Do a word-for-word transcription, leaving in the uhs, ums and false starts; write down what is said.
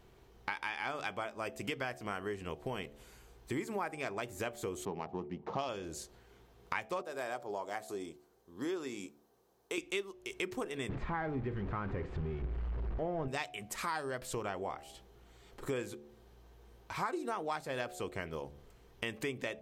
I, I, I, but like to get back to my original point, the reason why I think I liked this episode so much was because I thought that that epilogue actually really it it, it put an entirely different context to me on that entire episode I watched. Because how do you not watch that episode, Kendall, and think that